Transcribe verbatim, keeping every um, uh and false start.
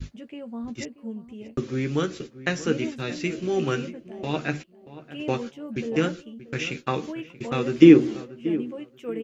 जो कि वहाँ पर घूमती है। agreements as a मेरे हस्बैंड decisive मुझे ये moment बताया or as कि वो for जो बिल्ली Christian थी crashing out वो एक without a औरत deal. नहीं थी, यानी वो एक चुड़ैल